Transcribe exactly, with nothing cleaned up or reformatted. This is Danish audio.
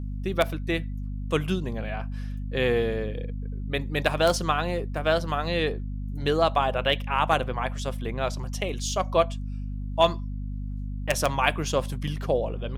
Det er i hvert fald det, forlydningerne er. Øh, men, men der har været så mange, der har været så mange medarbejdere, der ikke arbejder ved Microsoft længere, som har talt så godt om altså Microsoft vilkår, eller hvad man